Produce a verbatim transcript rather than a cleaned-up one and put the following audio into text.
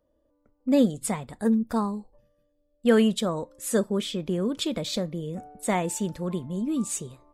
内在的恩高，有一种似乎是留置的圣灵在信徒里面运行，